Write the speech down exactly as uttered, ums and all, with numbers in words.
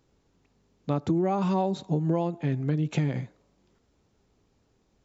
Natura House Omron and Manicare